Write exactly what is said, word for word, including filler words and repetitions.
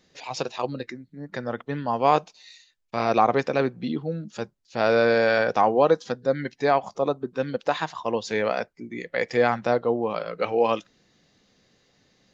حصلت حوادث من اتنين كانوا راكبين مع بعض، فالعربيه اتقلبت بيهم ف- فاتعورت، فالدم بتاعه اختلط بالدم بتاعها، فخلاص هي بقت بقت هي عندها جو جو هو هالك.